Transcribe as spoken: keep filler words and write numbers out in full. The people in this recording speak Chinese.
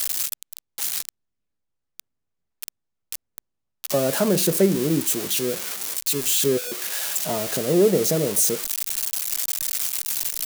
呃，他们是非营利组织，就是呃，可能有点像那种慈